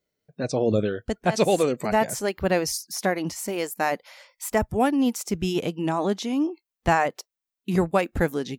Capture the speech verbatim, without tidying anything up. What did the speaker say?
That's a whole other, but that's, that's a whole other podcast. That's like what I was starting to say is that step one needs to be acknowledging that your white privilege